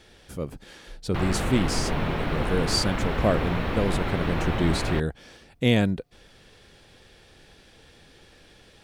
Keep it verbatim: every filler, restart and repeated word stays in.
Of so these feasts are a very central part, and those are kind of introduced here. And